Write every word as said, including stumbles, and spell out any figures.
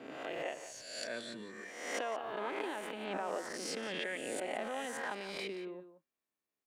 Yes. Absolutely. So the one thing I was thinking about was consumer journeys. Like everyone is coming to